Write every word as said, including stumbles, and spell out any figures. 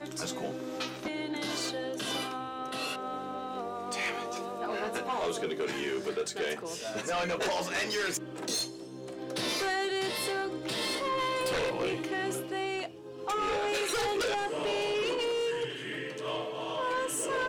That's cool. Damn it. No, that's Paul. I was gonna go to you, but that's okay. That's cool. Now I know Paul's and yours. But it's okay. Totally. Because they always end up being awesome.